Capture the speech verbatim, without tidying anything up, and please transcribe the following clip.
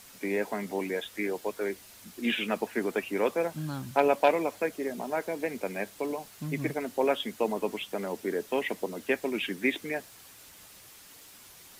ότι έχω εμβολιαστεί, οπότε ίσως να αποφύγω τα χειρότερα. Να. Αλλά παρόλα αυτά, κυρία Μανάκα, δεν ήταν εύκολο. Mm-hmm. Υπήρχαν πολλά συμπτώματα, όπως ήταν ο πυρετός, ο πονοκέφαλος, η δύσπνοια.